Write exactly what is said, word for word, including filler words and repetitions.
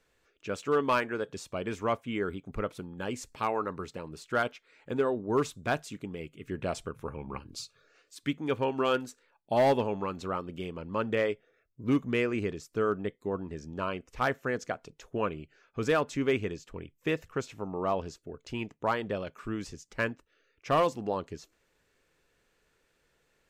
Just a reminder that despite his rough year, he can put up some nice power numbers down the stretch, and there are worse bets you can make if you're desperate for home runs. Speaking of home runs, all the home runs around the game on Monday. Luke Maile hit his third, Nick Gordon his ninth, Ty France got to twenty, Jose Altuve hit his twenty-fifth, Christopher Morel his fourteenth, Brian De La Cruz his tenth, Charles LeBlanc his